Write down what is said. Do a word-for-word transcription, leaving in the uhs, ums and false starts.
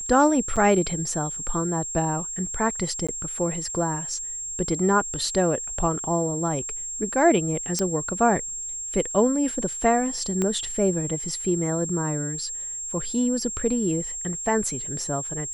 Dolly prided himself upon that bow and practised it before his glass, but did not bestow it upon all alike, regarding it as a work of art, fit only for the fairest and most favoured of his female admirers, for he was a pretty youth and fancied himself in it.